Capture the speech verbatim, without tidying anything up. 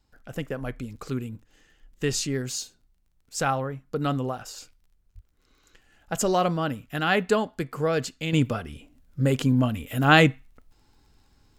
I think that might be including this year's salary, but nonetheless, that's a lot of money. And I don't begrudge anybody making money. And I